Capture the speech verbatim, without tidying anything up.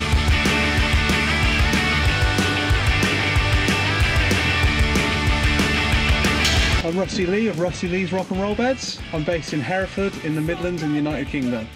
I'm Rusty Lee of Rusty Lee's Rock and Roll Beds. I'm based in Hereford in the Midlands in the United Kingdom.